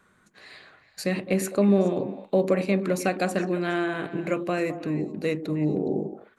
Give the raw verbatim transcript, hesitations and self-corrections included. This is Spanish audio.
O sea, es como, o por ejemplo, sacas alguna ropa de tu, de tu